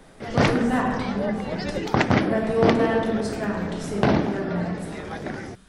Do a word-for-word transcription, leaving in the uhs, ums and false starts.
Welcome back to Radio Land was drowned to see what